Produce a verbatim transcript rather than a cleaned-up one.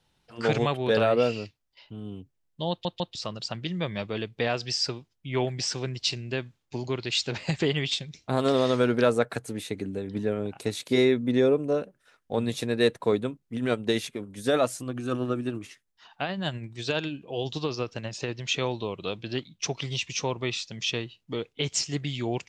Kırma Nohut buğday. beraber mi? Hmm. Nohut not not sanırsam bilmiyorum ya, böyle beyaz bir sıvı, yoğun bir sıvının içinde bulgur da işte benim için. Anladım, bana böyle biraz daha katı bir şekilde biliyorum. Keşke biliyorum da onun içine de et koydum. Bilmiyorum, değişik. Güzel, aslında güzel olabilirmiş. Aynen, güzel oldu da zaten en sevdiğim şey oldu orada. Bir de çok ilginç bir çorba içtim, şey böyle etli bir yoğurt